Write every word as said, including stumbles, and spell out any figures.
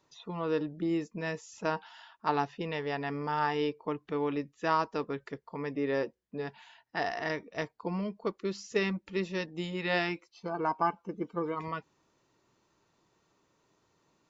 nessuno del business alla fine viene mai colpevolizzato perché, come dire, eh, è, è- è comunque più semplice dire, cioè la parte di programmazione